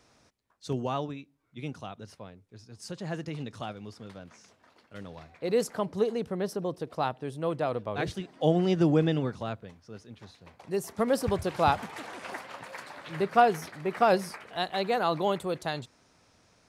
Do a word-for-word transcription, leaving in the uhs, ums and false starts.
So while we, you can clap, that's fine. There's, there's such a hesitation to clap at Muslim events. I don't know why. It is completely permissible to clap. There's no doubt about Actually, it. Actually, only the women were clapping, so that's interesting. It's permissible to clap because, because uh, again, I'll go into a tangent.